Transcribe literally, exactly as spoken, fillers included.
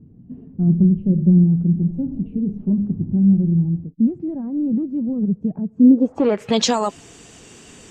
получать данную компенсацию через фонд капитального ремонта. Если ранее люди в возрасте от семидесяти лет сначала